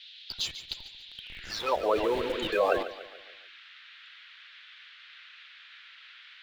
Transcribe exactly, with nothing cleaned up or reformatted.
Le royaume de Rallye.